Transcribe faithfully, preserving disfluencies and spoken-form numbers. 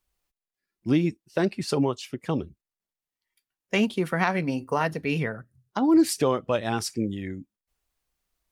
Lee, thank you so much for coming. Thank you for having me. Glad to be here. I want to start by asking you,